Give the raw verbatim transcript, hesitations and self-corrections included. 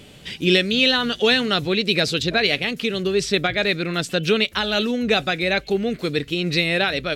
Il Milan o è una politica societaria che anche non dovesse pagare per una stagione alla lunga pagherà comunque, perché in generale poi